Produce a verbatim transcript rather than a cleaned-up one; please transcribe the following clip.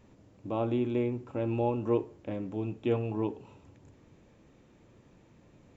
Bali Lane Claymore Road and Boon Tiong Road